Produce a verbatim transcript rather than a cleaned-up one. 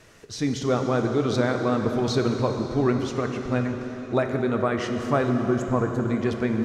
seems to outweigh the good, as I outlined before seven o'clock, with poor infrastructure planning, lack of innovation, failing to boost productivity, just being